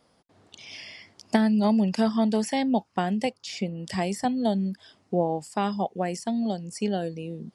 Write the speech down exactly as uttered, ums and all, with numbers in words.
但我們卻看到些木板的全體生論和化學衛生論之類了，